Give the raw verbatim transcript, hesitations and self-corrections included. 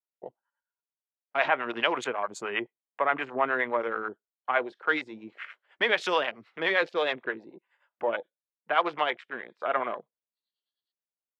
I haven't really noticed it, obviously, but I'm just wondering whether I was crazy. Maybe I still am. Maybe I still am crazy, but that was my experience. I don't know.